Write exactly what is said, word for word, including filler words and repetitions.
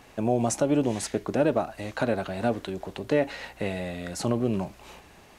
もうマスタービルドのスペックであれば、えー、彼らが選ぶということで、えー、その分の